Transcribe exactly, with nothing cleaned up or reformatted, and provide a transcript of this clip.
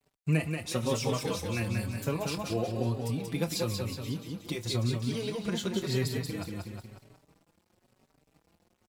Ναι, ναι, θα δώσω αυτό. Ναι, ναι, ναι. Θέλω να σου πω ότι πήγα στη Θεσσαλονίκη και η Θεσσαλονίκη είχε λίγο περισσότερη ζέστη από την Αθήνα.